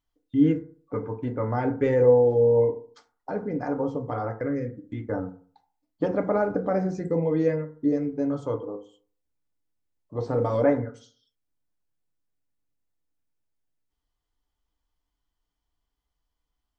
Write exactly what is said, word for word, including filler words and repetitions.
Sí, un poquito mal, pero al final vos son palabras que nos identifican. ¿Qué otra palabra te parece así como bien, bien de nosotros, los salvadoreños?